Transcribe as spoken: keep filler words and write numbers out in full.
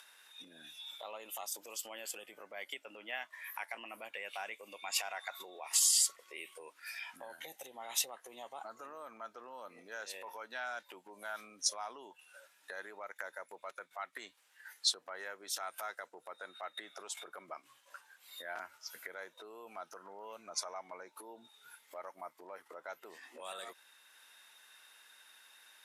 Ya. Kalau infrastruktur semuanya sudah diperbaiki, tentunya akan menambah daya tarik untuk masyarakat luas seperti itu. Nah. Oke, terima kasih waktunya Pak. Maturun, maturun. Ya, yes, pokoknya dukungan selalu dari warga Kabupaten Pati supaya wisata Kabupaten Pati terus berkembang. Ya, saya kira itu. Matur nuwun. Assalamualaikum warahmatullahi wabarakatuh. Waalaikumsalam.